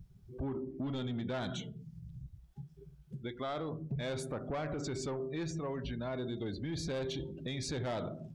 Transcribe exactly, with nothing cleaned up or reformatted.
por unanimidade. Declaro esta quarta sessão extraordinária de dois mil e sete encerrada.